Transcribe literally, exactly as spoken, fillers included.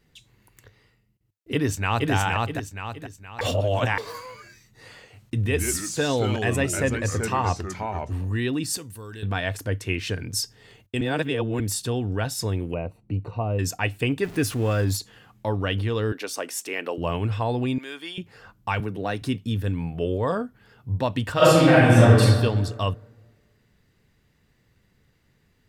It is not. It that. is not. It is not. It is not. Oh, that. This, this film, film, as I said, as I at, said the top, at the top, really subverted my expectations. In the way I'm still wrestling with, because I think if this was a regular, just like standalone Halloween movie, I would like it even more. But because we have these other two films of